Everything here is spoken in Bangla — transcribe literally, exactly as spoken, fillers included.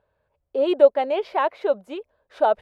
এই দোকানের শাকসবজি সব